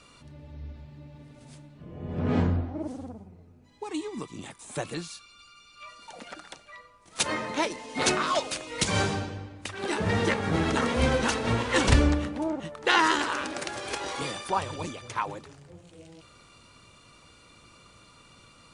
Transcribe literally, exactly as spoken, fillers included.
What are you looking at, Feathers? Hey! Ow! Yeah, fly away, you coward.